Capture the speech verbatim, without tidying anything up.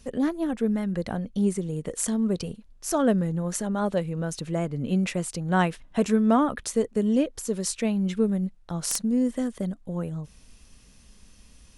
But Lanyard remembered uneasily that somebody, Solomon or some other who must have led an interesting life, had remarked that the lips of a strange woman are smoother than oil.